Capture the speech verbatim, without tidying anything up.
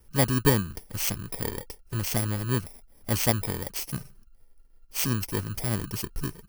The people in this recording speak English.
Bloody Bend, as some call it, in the San Juan River, as some call that stream, seems to have entirely disappeared.